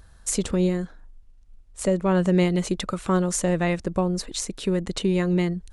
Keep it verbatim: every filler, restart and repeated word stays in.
"Citoyen," said one of the men as he took a final survey of the bonds which secured the two young men,